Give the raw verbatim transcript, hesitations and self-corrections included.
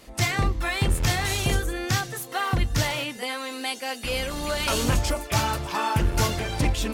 Down Brixton, using up the spot we play, then we make our getaway. Electro pop, hard funk addiction,